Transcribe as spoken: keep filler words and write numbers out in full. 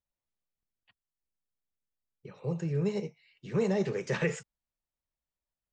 いや、本当夢、夢ないとか言っちゃあれです。